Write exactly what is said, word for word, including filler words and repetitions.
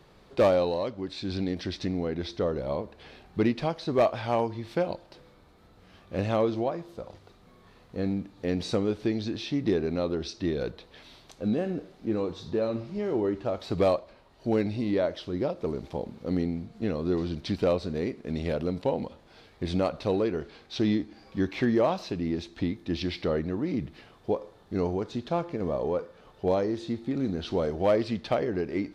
dialogue, which is an interesting way to start out, but he talks about how he felt and how his wife felt and and some of the things that she did and others did. And then, you know, it's down here where he talks about when he actually got the lymphoma. I mean, you know, there was in two thousand eight and he had lymphoma. It's not till later. So you, your curiosity is piqued as you're starting to read. What, you know, what's he talking about? What, why is he feeling this way? Why is he tired at eight